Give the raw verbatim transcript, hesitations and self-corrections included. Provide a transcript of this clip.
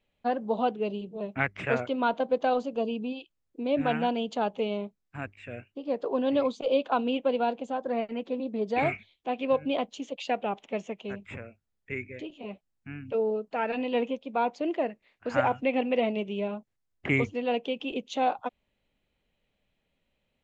घर बहुत गरीब है। अच्छा। उसके माता पिता उसे गरीबी में हाँ। मरना नहीं चाहते हैं। अच्छा। ठीक है, तो उन्होंने ठीक। उसे एक अमीर परिवार के साथ रहने के लिए भेजा है, ताकि वो हम्म, अपनी अच्छी शिक्षा प्राप्त कर सके। अच्छा। ठीक है। ठीक है। हम्म। तो तारा ने लड़के की बात सुनकर उसे हाँ। अपने घर में रहने दिया। ठीक। उसने लड़के की इच्छा